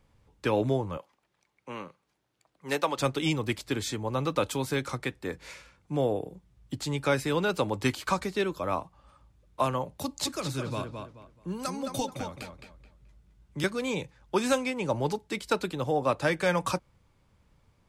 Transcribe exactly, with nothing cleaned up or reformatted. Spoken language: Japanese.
って思うのよ。うん。ネタもちゃんといいのできてるし、もうなんだったら調整かけて、もう、いち、にかい戦用のやつはもうできかけてるから、あの、こっちからすれば、なんも怖くないわけ。逆に、おじさん芸人が戻ってきた時の方が大会の勝